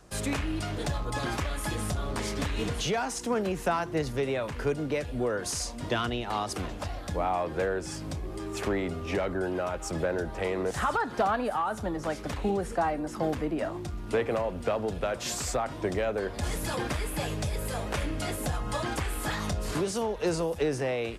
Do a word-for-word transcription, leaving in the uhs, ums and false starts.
Just when you thought this video couldn't get worse, Donny Osmond. Wow, there's three juggernauts of entertainment. How about Donny Osmond is like the coolest guy in this whole video? They can all double Dutch suck together. Whizzle Izzle is a